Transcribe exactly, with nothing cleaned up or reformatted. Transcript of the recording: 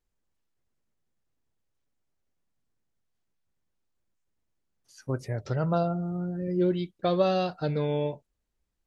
そうですね。ドラマよりかは、あの、